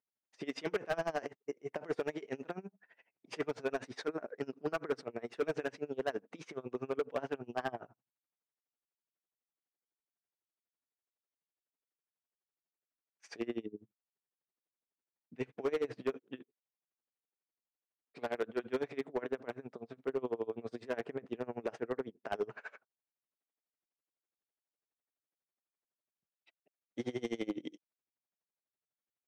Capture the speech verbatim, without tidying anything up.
Sí, siempre está este, estas personas que entran y se concentran así sola en una persona y suelen ser así a nivel altísimo, entonces no le puedes hacer nada. Sí, después yo, yo- claro, yo, yo dejé de jugar ya para ese entonces, pero no sé si sabes que metieron un láser orbital. Y